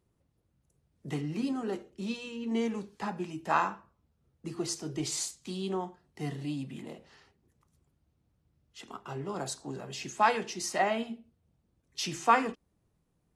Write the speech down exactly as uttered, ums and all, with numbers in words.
dell'ineluttabilità di questo destino terribile. Cioè, ma allora scusa, ci fai o ci sei? Ci fai o